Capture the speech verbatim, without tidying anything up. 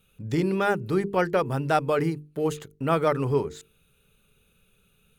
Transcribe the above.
दिनमा दुईपल्टभन्दा बढी पोस्ट नगर्नुहोस्।